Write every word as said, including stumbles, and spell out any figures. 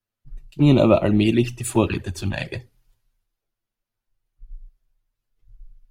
gingen aber allmählich die Vorräte zur Neige.